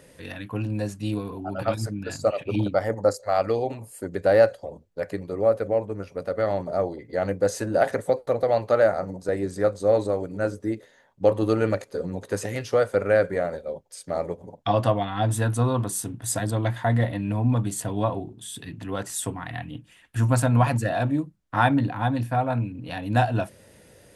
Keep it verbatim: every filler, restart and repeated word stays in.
يعني كل الناس دي و- انا نفس وكمان القصه، انا كنت شاهين. بحب اسمع لهم في بداياتهم، لكن دلوقتي برضو مش بتابعهم قوي يعني. بس اللي اخر فتره طبعا طالع عن زي زياد زازا والناس دي، برضو دول اللي مكت- مكتسحين شويه في الراب يعني، لو تسمع لهم. اه طبعا عارف زياد زازا، بس بس عايز اقول لك حاجه، ان هم بيسوقوا س- دلوقتي السمعه يعني. بشوف مثلا واحد زي ابيو عامل عامل فعلا يعني نقله